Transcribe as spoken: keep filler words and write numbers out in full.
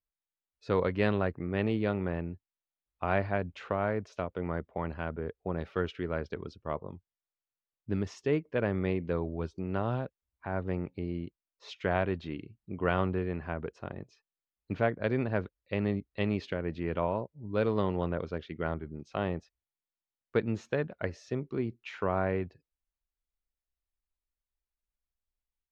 So again, like many young men, I had tried stopping my porn habit when I first realized it was a problem. The mistake that I made, though, was not having a strategy grounded in habit science. In fact, I didn't have any any strategy at all, let alone one that was actually grounded in science. But instead, I simply tried